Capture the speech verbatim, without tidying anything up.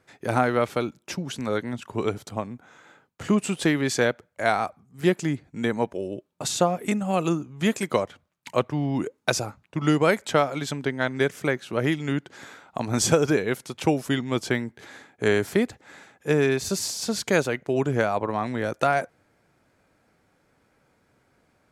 Jeg har i hvert fald tusind adgangskoder efterhånden. Pluto T V's app er virkelig nem at bruge, og så er indholdet virkelig godt. Og du, altså, du løber ikke tør, ligesom dengang Netflix var helt nyt, og man sad der efter to film og tænkte, øh, fedt, øh, så, så skal jeg så ikke bruge det her abonnement mere. Der er